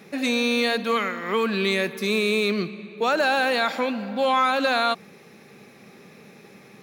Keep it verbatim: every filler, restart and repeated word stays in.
الذي يدع اليتيم ولا يحض على